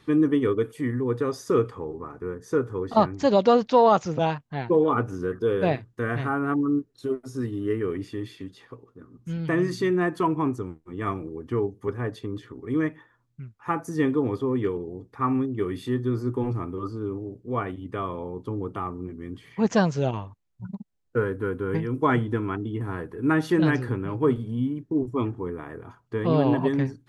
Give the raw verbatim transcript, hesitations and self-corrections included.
那那边有个聚落叫社头吧，对不对？社头乡。哦，社头都是做袜子的、啊哎，做袜子的，对对对，哎、他他们就是也有一些需求这样子，嗯、但是现在状况怎么样，我就不太清楚，因为他之前跟我说有他们有一些就是工厂都是外移到中国大陆那边去，会这样子哦。对对对，因为外移的蛮厉害的，那现在可能会移一部分回来了，对，因为那边